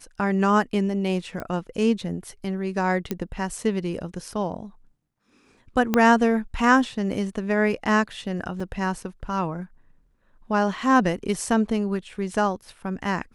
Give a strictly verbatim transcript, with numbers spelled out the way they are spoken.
are not in the nature of agents in regard to the passivity of the soul, but rather passion is the very action of the passive power, while habit is something which results from act.